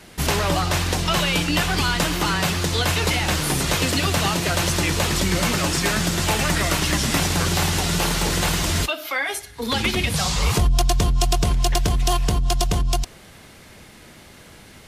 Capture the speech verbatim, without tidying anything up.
Throw up. Oh wait, never mind, I'm fine. Let's go dance. There's no vodka at this table. Is no one else here? Oh my god, Jason is first. But first, let me take a selfie.